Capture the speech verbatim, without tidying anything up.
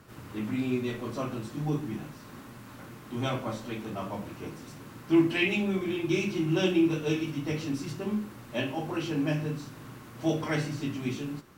They bring in their consultants to work with us, to help us strengthen our public health system. Through training, we will engage in learning the early detection system and operation methods for crisis situations.